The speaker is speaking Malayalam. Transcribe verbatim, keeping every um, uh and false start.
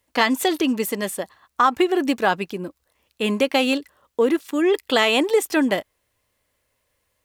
കൺസൾട്ടിംഗ് ബിസിനസ്സ് അഭിവൃദ്ധി പ്രാപിക്കുന്നു, എൻറെ കയ്യിൽ ഒരു ഫുൾ ക്ലയന്റ് ലിസ്റ്റ് ഉണ്ട്.